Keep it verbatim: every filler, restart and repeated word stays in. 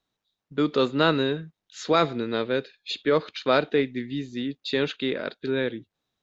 "Był to znany, sławny nawet, śpioch czwartej dywizji ciężkiej artylerii."